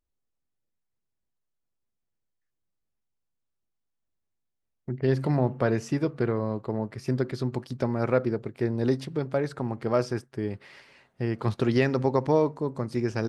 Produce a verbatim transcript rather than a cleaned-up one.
Porque es como parecido, pero como que siento que es un poquito más rápido, porque en el Age of Empires como que vas este, eh, construyendo poco a poco, consigues